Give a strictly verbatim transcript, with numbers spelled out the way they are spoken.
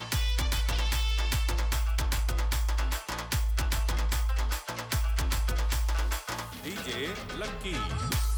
D J Lucky.